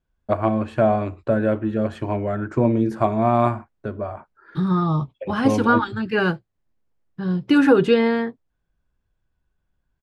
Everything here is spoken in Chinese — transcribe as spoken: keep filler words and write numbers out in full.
然后像大家比较喜欢玩的捉迷藏啊，对吧？啊，我还喜欢玩那个，嗯、丢手绢。